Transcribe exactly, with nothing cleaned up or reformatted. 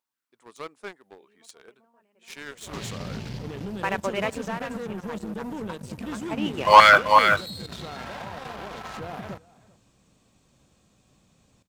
It was unthinkable, he said. Sheer suicide. Para poder ayudar a los que nos ayudan. Mascarilla.